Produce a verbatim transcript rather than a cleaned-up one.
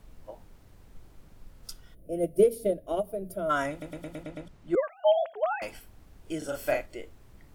In addition, oftentimes your life is affected